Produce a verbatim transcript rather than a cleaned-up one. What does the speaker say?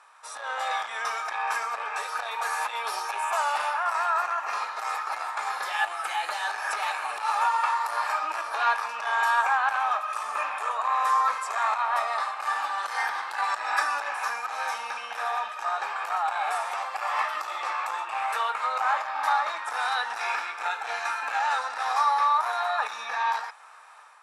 แล้วน้อย